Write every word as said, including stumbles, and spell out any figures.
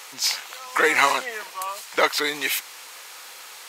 Great hunt. Ducks are in your